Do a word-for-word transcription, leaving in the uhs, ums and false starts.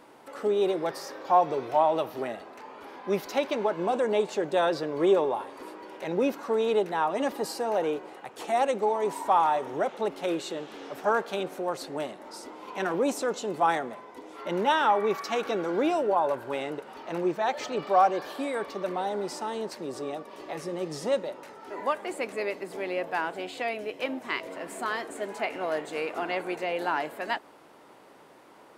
Created what's called the wall of wind. We've taken what Mother Nature does in real life, and we've created now in a facility a Category five replication of hurricane force winds in a research environment. And now we've taken the real wall of wind and we've actually brought it here to the Miami Science Museum as an exhibit. What this exhibit is really about is showing the impact of science and technology on everyday life. And that